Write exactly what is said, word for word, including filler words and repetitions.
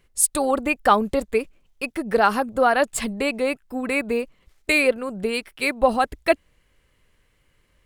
Store ਦੇ counter 'ਤੇ ਇੱਕ ਗ੍ਰਾਹਕ ਦੁਆਰਾ ਛੱਡੇ ਗਏ ਕੂੜੇ ਦੇ ਢੇਰ ਨੂੰ ਦੇਖ ਕੇ ਬਹੁਤ ਘਟੀਆ ਲੱਗਿਆ।